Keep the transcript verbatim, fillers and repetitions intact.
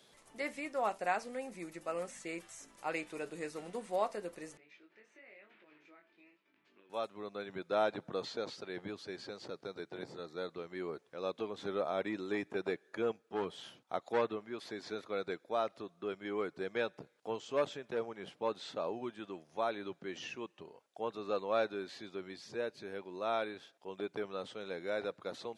Devido ao atraso no envio de balancetes, a leitura do resumo do voto é do presidente do T C E, Antônio Joaquim. Aprovado por unanimidade, processo três mil seiscentos e setenta e três traço zero dois mil e oito. Relator conselheiro Ari Leite de Campos. Acordo mil seiscentos e quarenta e quatro dois mil e oito. Ementa. Consórcio Intermunicipal de Saúde do Vale do Peixoto. Contas anuais do exercício dois mil e sete, regulares, com determinações legais de aplicação